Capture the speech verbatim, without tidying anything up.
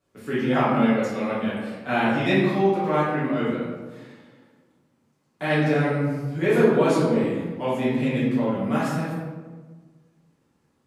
freaking out knowing what's going on here. Uh, he then called the bridegroom over. And um, whoever was aware of the impending problem must have